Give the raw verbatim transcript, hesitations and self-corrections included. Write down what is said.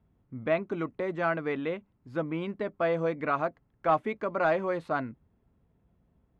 Bank ਲੁੱਟੇ ਜਾਣ ਵੇਲੇ ਜ਼ਮੀਨ 'ਤੇ ਪਏ ਹੋਏ ਗ੍ਰਾਹਕ ਕਾਫ਼ੀ ਘਬਰਾਏ ਹੋਏ ਸਨ।